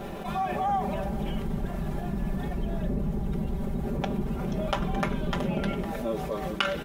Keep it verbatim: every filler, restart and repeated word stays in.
That was fun.